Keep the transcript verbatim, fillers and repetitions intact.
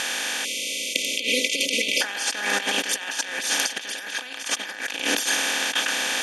It is easy to be depressed during many disasters, such as earthquakes and hurricanes.